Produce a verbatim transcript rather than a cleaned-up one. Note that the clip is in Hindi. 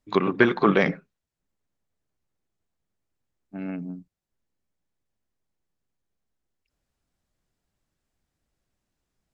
बिल्कुल बिल्कुल नहीं। हम्म।